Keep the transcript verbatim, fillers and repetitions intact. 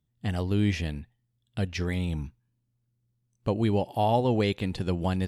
an illusion, a dream. But we will all awaken to the oneness